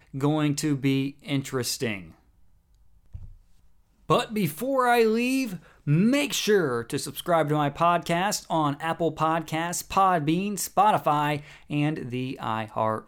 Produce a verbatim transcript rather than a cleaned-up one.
going to be interesting. But before I leave, make sure to subscribe to my podcast on Apple Podcasts, Podbean, Spotify, and the iHeart